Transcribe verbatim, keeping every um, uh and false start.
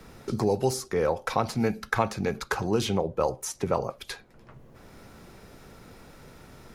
global-scale continent-continent collisional belts developed.